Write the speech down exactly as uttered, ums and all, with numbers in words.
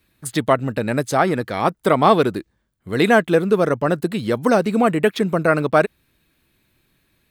Tax டிபார்ட்மெண்ட்ட நெனச்சா எனக்கு ஆத்திரமா வருது. வெளிநாட்டுல இருந்து வர்ற பணத்துக்கு எவ்ளோ அதிகமா டிடக்ஷன் பண்றானுங்க பாரு.